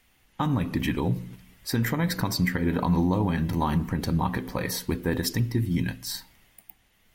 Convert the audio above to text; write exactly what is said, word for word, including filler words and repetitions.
Unlike Digital, Centronics concentrated on the low-end line printer marketplace with their distinctive units.